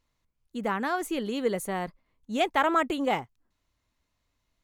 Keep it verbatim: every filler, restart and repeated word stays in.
இது அனாவசிய லீவ் இல்ல சார். ஏன் தர மாட்டீங்க?